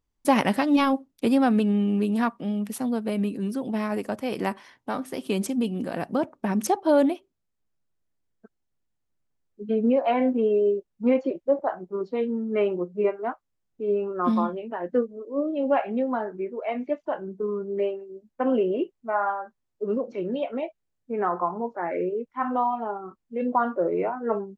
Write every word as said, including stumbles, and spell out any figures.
Giải nó khác nhau. Thế nhưng mà mình mình học ừ, xong rồi về mình ứng dụng vào thì có thể là nó sẽ khiến cho mình gọi là bớt bám chấp hơn ấy. Vì như em thì như chị tiếp cận từ trên nền của Thiền nhá, thì Ừ. nó có những cái từ ngữ như vậy, nhưng mà ví dụ em tiếp cận từ nền tâm lý và ứng dụng chánh niệm ấy, thì nó có một cái thang đo là liên quan tới uh, lòng